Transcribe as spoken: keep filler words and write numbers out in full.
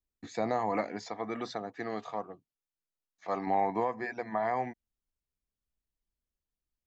سنة، هو لأ لسه فاضل له سنتين ويتخرج. فالموضوع بيقلب معاهم.